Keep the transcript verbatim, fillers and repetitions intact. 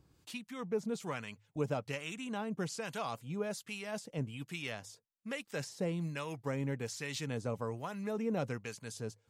Keep your business running with up to eighty-nine percent off U S P S and U P S. Make the same no-brainer decision as over one million other businesses